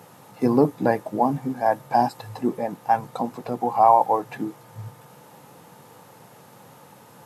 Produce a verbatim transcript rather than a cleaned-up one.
He looked like one who had passed through an uncomfortable hour or two.